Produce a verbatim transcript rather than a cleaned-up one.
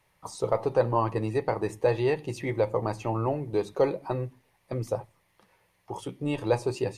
sera totalement organisé par des stagiaires qui suivent la formation longue de Skol an Emsav pour soutenir l'association.